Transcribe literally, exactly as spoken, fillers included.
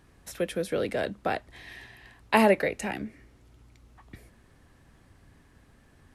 which was really good, but I had a great time.